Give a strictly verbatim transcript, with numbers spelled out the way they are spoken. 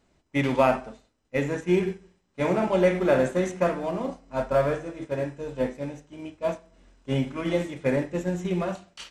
piruvatos. Es decir, que una molécula de seis carbonos, a través de diferentes reacciones químicas que incluyen diferentes enzimas,